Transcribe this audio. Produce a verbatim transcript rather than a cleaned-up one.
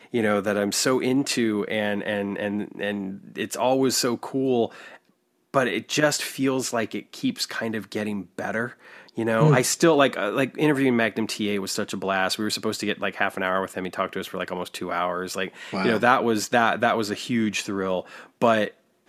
you know, that I'm so into, and, and, and, and it's always so cool, but it just feels like it keeps kind of getting better. You know, mm. I still like, uh, like interviewing Magnum T A was such a blast. We were supposed to get like half an hour with him. He talked to us for like almost two hours. Like, wow. you know, that was, that, that was a huge thrill, but